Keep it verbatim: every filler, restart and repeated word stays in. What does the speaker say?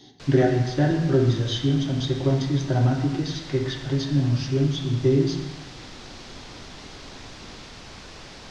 Realitzar improvisacions amb seqüències dramàtiques que expressen emocions i idees